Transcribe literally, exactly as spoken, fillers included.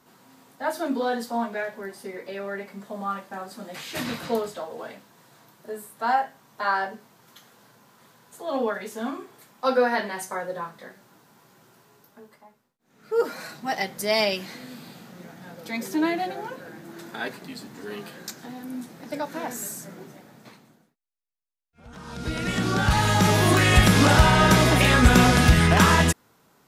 That's when blood is falling backwards through your aortic and pulmonic valves when they should be closed all the way. Is that bad? It's a little worrisome. I'll go ahead and S F R the doctor. Okay. Whew, what a day. Drinks tonight, anyone? I could use a drink. Um, I think I'll pass.